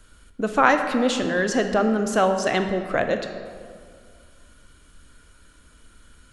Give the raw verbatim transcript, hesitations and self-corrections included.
The five commissioners had done themselves ample credit.